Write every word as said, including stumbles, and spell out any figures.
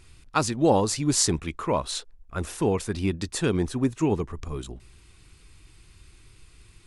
As it was, he was simply cross, and thought that he had determined to withdraw the proposal.